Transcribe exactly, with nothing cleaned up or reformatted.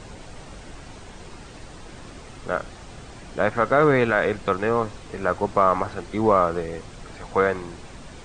Nah, la F A Cup es la- el torneo, es la copa más antigua de, que se juega en,